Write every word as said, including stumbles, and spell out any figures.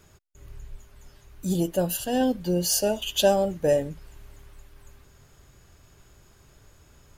Il est un frère de Sir Charles Bell.